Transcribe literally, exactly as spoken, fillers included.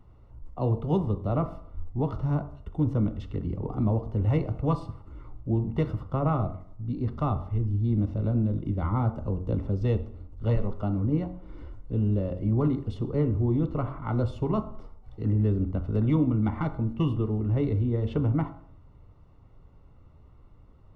أو تغض الطرف، وقتها تكون ثم إشكالية. وأما وقت الهيئة توصف وتاخذ قرار بإيقاف هذه مثلا الإذاعات أو التلفزات غير القانونية، يولي السؤال هو يطرح على السلطات اللي لازم تنفذ. اليوم المحاكم تصدر والهيئة هي شبه محكمة.